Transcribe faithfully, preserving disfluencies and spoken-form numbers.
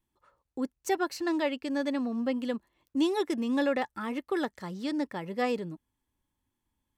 ഉച്ചഭക്ഷണം കഴിക്കുന്നതിന് മുമ്പെങ്കിലും നിങ്ങൾക്ക് നിങ്ങളുടെ അഴുക്കുള്ള കൈയൊന്നു കഴുകായിരുന്നു.